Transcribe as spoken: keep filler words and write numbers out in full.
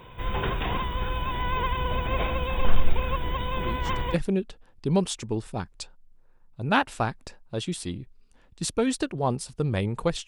Reached a definite, demonstrable fact. And that fact, as you see, disposed at once of the main question.